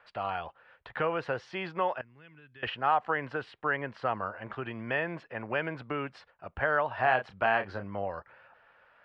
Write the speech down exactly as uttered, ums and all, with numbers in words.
style. Tecovas has seasonal and limited edition offerings this spring and summer, including men's and women's boots, apparel, hats, bags, and more.